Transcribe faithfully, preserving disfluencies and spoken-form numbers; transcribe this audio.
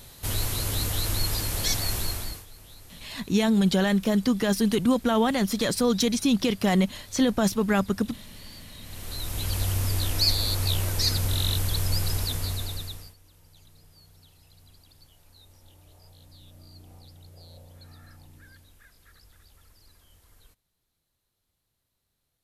yang menjalankan tugas untuk dua perlawanan sejak Solskjaer disingkirkan selepas beberapa keputusan.